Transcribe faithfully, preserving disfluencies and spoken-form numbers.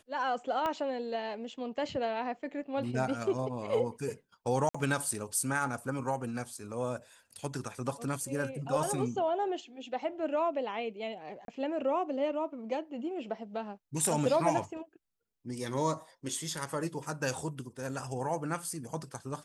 لا اصل اه عشان ال- مش منتشرة فكرة ملحد دي. لا اه هو ك- هو رعب نفسي، لو تسمع عن افلام الرعب النفسي اللي هو تحطك تحت ضغط نفسي كده، اوكي، انت او انا بص، اصلا. هو انا مش مش بحب الرعب العادي، يعني افلام الرعب اللي هي الرعب بجد دي مش بحبها. بص هو بس مش الرعب رعب، النفسي ممكن. يعني هو مش فيش عفاريت وحد هيخضك وبتاع، لا هو رعب نفسي بيحطك تحت ضغط